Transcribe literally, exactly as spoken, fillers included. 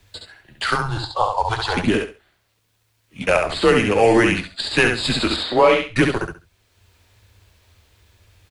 Turn this up. I'll bet you I get. Yeah, I'm starting to already sense just a slight difference.